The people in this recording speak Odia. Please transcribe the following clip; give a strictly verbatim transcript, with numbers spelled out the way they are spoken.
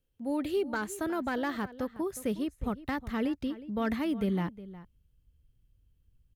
ବୁଢ଼ୀ ବାସନବାଲା ହାତକୁ ସେହି ଫଟା ଥାଳିଟି ବଢ଼ାଇ ଦେଲା।